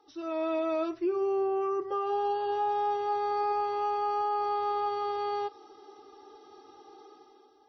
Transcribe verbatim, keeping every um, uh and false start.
of your mind.